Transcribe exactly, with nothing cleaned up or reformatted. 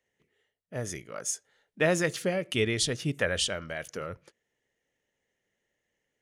Ez igaz. De ez egy felkérés egy hiteles embertől.